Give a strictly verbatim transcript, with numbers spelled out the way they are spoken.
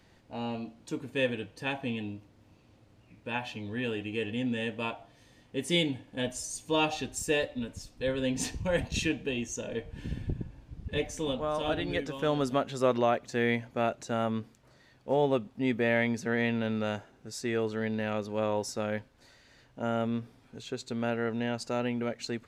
Um, took a fair bit of tapping and bashing really to get it in there, but it's in and it's flush, it's set, and it's everything's where it should be. So excellent. Well, I didn't get to film as much as I'd like to, but um, all the new bearings are in and the, the seals are in now as well. So um, it's just a matter of now starting to actually